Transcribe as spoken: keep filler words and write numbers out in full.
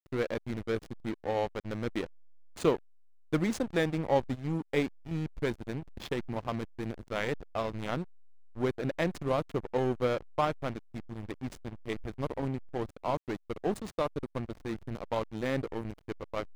at University of Namibia. So, the recent landing of the U A E President Sheikh Mohammed bin Zayed Al Nahyan with an entourage of over five hundred people in the Eastern Cape has not only caused outrage but also started a conversation about land ownership, about